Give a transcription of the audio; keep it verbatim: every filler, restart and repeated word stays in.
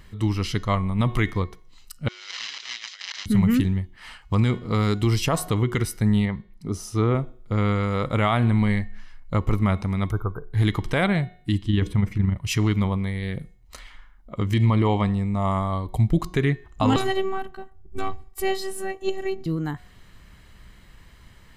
дуже шикарно. Наприклад, в цьому mm-hmm. фільмі вони е, дуже часто використані з е, реальними е, предметами. Наприклад, гелікоптери, які є в цьому фільмі, очевидно, вони відмальовані на компуктері. Але... Можна ремарка? Да. Це ж з ігри Дюна.